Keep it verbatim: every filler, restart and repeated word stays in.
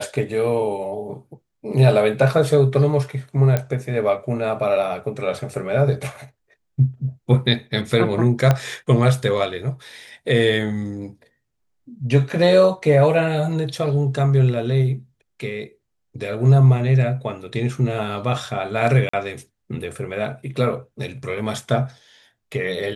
Es que yo, mira, la ventaja de ser autónomo es que es como una especie de vacuna para la- contra las enfermedades. Pues, enfermo nunca, pues más te vale, ¿no? Eh, yo creo que ahora han hecho algún cambio en la ley que, de alguna manera, cuando tienes una baja larga de, de enfermedad, y claro, el problema está que